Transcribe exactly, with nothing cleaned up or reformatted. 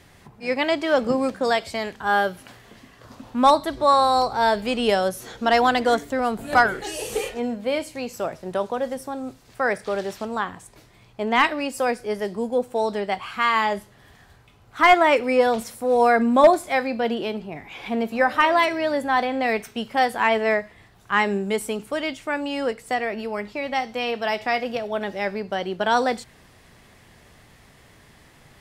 You're gonna do a guru collection of multiple uh, videos, but I wanna go through them first. In this resource, and don't go to this one first, go to this one last. In that resource is a Google folder that has highlight reels for most everybody in here. And if your highlight reel is not in there, it's because either I'm missing footage from you, et cetera. You weren't here that day, but I tried to get one of everybody, but I'll let you.